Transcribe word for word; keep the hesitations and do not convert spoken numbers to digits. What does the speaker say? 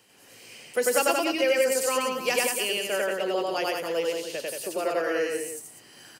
For some of you, there is a strong yes answer in the love life relationships to whatever it is